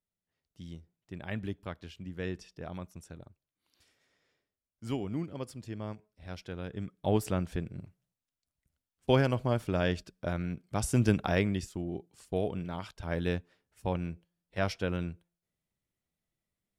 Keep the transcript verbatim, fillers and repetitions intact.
die, den Einblick praktisch in die Welt der Amazon-Seller. So, nun aber zum Thema Hersteller im Ausland finden. Vorher nochmal vielleicht, ähm, was sind denn eigentlich so Vor- und Nachteile von Herstellern